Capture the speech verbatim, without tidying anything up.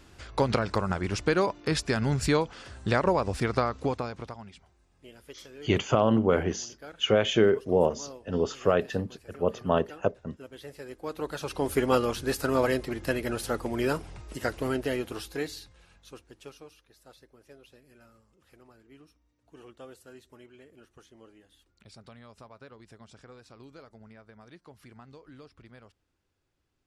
contra el coronavirus, pero este anuncio le ha robado cierta cuota de protagonismo. He had found where his treasure was and was frightened at what might happen. La presencia de cuatro casos confirmados de esta nueva variante británica en nuestra comunidad y que actualmente hay otros tres sospechosos que está secuenciándose en el genoma del virus, cuyo resultado está disponible en los próximos días. Es Antonio Zapatero, viceconsejero de Salud de la Comunidad de Madrid, confirmando los primeros